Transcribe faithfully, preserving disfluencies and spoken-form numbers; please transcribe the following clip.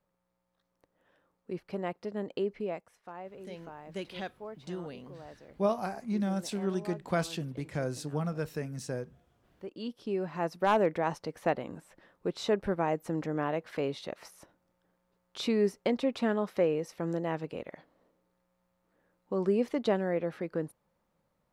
We've connected an A P X five eighty-five they kept doing. Equalizer. Well, uh, you know, that's a really good question, because one of the things that the E Q has rather drastic settings, which should provide some dramatic phase shifts. Choose interchannel phase from the navigator. We'll leave the generator frequency